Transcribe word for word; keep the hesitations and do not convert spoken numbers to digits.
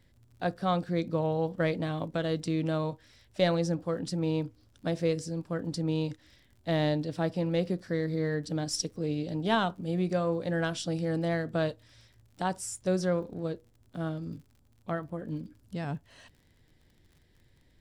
a concrete goal right now, but I do know family is important to me. My faith is important to me. And if I can make a career here domestically and yeah, maybe go internationally here and there, but that's, those are what um, are important. Yeah.